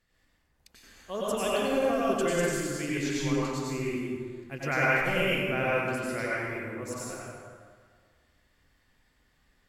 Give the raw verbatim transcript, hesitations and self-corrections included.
Also, I don't know the trailer seems to be that she wanted to be a drag king rather than just a drag queen or mustache.